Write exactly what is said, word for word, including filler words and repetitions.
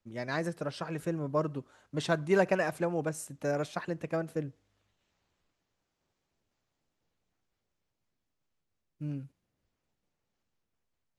يعني عايزك ترشح لي فيلم برضو، مش هدي لك انا افلام وبس، ترشح لي انت كمان فيلم. امم.